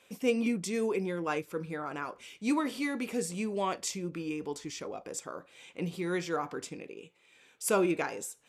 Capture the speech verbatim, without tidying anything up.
thing you do in your life from here on out. You are here because you want to be able to show up as her. And here is your opportunity. So you guys,